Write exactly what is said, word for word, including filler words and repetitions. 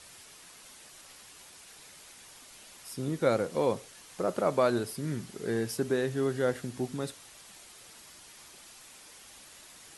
Sim, cara. Ó, para trabalho assim, é, C B R eu já acho um pouco mais